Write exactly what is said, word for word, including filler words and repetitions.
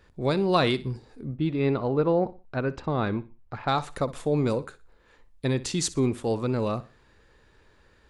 When light, beat in a little at a time, a half cupful milk and a teaspoonful vanilla.